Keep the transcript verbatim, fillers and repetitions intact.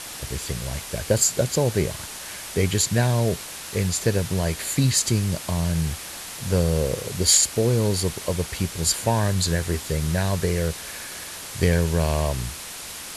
everything like that. That's that's all they are. They just now, instead of like feasting on the the spoils of other people's farms and everything, now they're they're um,